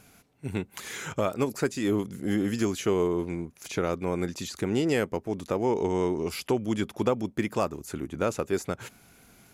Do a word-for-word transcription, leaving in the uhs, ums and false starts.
Угу. А, ну, кстати, видел еще вчера одно аналитическое мнение по поводу того, что будет, куда будут перекладываться люди, да, соответственно,